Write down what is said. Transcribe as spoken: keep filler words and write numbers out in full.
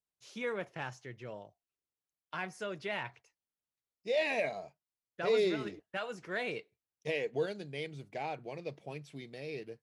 here with Pastor Joel. I'm so jacked. Yeah. That hey. was really, that was great. Hey, we're in the names of God. One of the points we made